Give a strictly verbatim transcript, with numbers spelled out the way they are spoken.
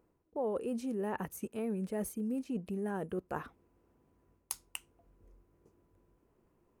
pọ̀ èjìlá àti ẹ̀rin já sí méjìdínláàádọ́ta.